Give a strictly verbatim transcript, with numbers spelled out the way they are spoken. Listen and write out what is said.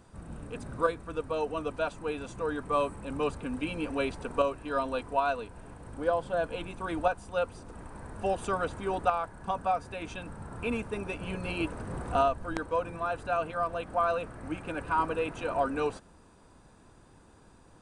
It's great for the boat, one of the best ways to store your boat and most convenient ways to boat here on Lake Wylie. We also have eighty-three wet slips, full service fuel dock, pump out station, anything that you need uh, for your boating lifestyle here on Lake Wylie, we can accommodate you. Our no